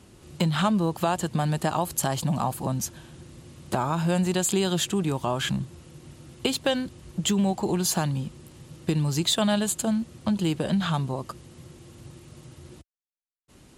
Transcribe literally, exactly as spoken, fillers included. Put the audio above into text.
In Hamburg wartet man mit der Aufzeichnung auf uns. Da hören Sie das leere Studio rauschen. Ich bin Jumoke Olusanmi, bin Musikjournalistin und lebe in Hamburg.